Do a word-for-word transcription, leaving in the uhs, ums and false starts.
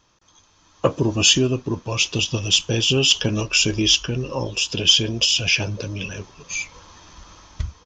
Aprovació de propostes de despeses que no excedisquen els tres-cents seixanta mil euros.